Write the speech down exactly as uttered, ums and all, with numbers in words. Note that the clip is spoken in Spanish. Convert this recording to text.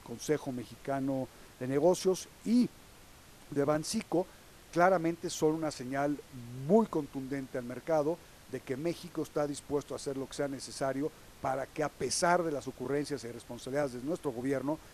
Consejo Mexicano de Negocios y de Banxico, claramente son una señal muy contundente al mercado de que México está dispuesto a hacer lo que sea necesario para que, a pesar de las ocurrencias y responsabilidades de nuestro gobierno,